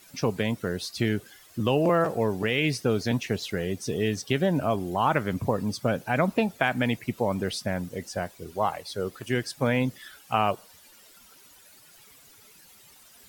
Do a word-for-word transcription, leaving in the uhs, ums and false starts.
central bankers to lower or raise those interest rates is given a lot of importance, but I don't think that many people understand exactly why. So could you explain? Uh,